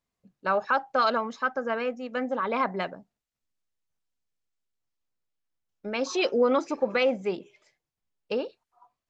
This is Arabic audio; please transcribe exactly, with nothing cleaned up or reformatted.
لو حاطه لو مش حاطه زبادي بنزل عليها بلبن. ماشي، ونص كوبايه زيت. ايه؟